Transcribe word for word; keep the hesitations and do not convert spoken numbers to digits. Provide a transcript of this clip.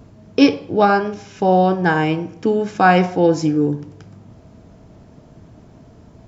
eight one four nine two five four zero